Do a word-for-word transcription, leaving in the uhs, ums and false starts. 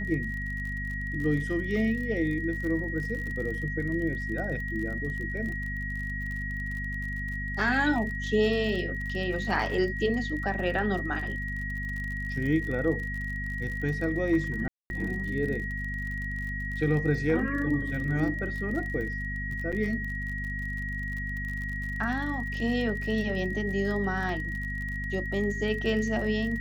bien. Y lo hizo bien y ahí le fueron ofreciendo, pero eso fue en la universidad, estudiando su tema. Ah, ok, ok. O sea, él tiene su carrera normal. Sí, claro. Esto es algo adicional que él quiere. Se lo ofrecieron ah. conocer nuevas personas, pues está bien. Ah, ok, ok. Había entendido mal. Yo pensé que él se había